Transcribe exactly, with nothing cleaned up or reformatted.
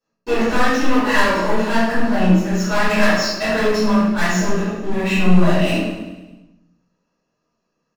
If thirteen pals all have complaints, the Sky Cats agree to modify some promotional wording.